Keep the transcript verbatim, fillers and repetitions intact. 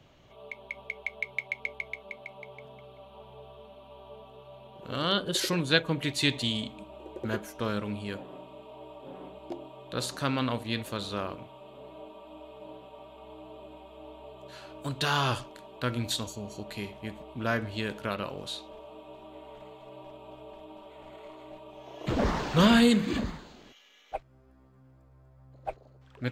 Ja, ist schon sehr kompliziert, die Map-Steuerung hier. Das kann man auf jeden Fall sagen. Und da, da ging es noch hoch. Okay, wir bleiben hier geradeaus. Nein! Mit